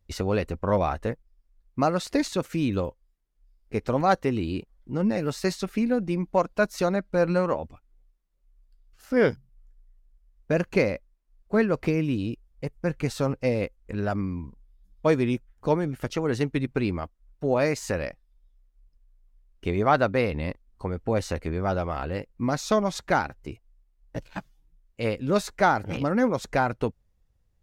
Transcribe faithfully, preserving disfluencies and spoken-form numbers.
se volete provate, ma lo stesso filo che trovate lì non è lo stesso filo di importazione per l'Europa. Sì. Perché quello che è lì è perché son, è la, poi vi, come vi facevo l'esempio di prima, può essere che vi vada bene come può essere che vi vada male, ma sono scarti. E lo scarto, ma non è uno scarto